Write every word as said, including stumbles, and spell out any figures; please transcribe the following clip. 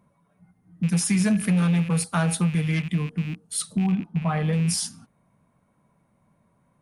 The season finale was also delayed due to school violence.